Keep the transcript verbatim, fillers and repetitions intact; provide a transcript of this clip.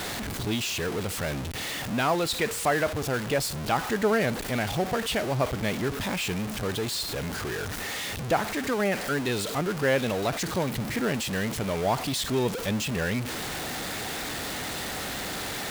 please share it with a friend. Now let's get fired up with our guest, Doctor Durant, and I hope our chat will help ignite your passion towards a STEM career. Doctor Durant earned his undergrad in electrical and computer engineering from the Milwaukee School of Engineering.